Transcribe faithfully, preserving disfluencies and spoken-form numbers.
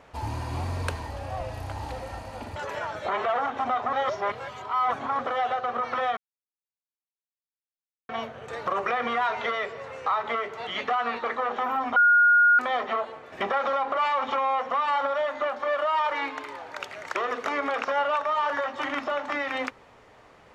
En la última curva ha un regalato problemi, problemi anche, anche gli danno il percorso lungo medio. Intanto un applauso va Lorenzo Ferrari del team Serravalle e Cicli Santini.